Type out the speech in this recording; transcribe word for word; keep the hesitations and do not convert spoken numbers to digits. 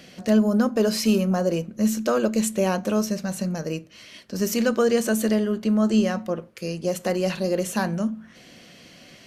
de alguno, pero sí en Madrid. Es todo lo que es teatros es más en Madrid. Entonces sí lo podrías hacer el último día porque ya estarías regresando.